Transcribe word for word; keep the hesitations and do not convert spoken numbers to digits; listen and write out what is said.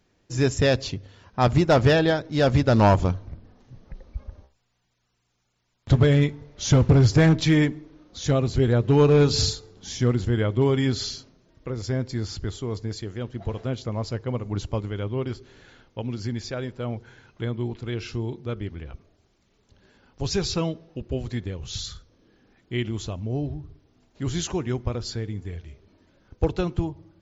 dezessete, a vida velha e a vida nova. Muito bem, senhor presidente, senhoras vereadoras, senhores vereadores, presentes pessoas nesse evento importante da nossa Câmara Municipal de Vereadores, vamos iniciar então lendo o trecho da Bíblia. Vocês são o povo de Deus. Ele os amou e os escolheu para serem dele. Portanto,